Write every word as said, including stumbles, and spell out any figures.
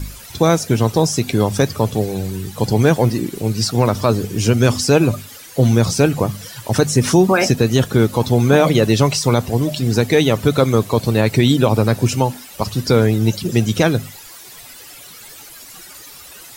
Toi, ce que j'entends, c'est que en fait, quand on quand on meurt, on dit on dit souvent la phrase « je meurs seul », on meurt seul, quoi. En fait, c'est faux. Ouais. C'est-à-dire que quand on meurt, il y a des gens qui sont là pour nous, qui nous accueillent, un peu comme quand on est accueilli lors d'un accouchement par toute une équipe médicale.